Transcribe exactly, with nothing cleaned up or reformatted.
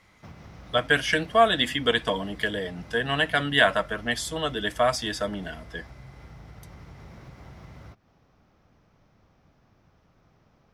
La percentuale di fibre toniche lente non è cambiata per nessuna delle fasi esaminate.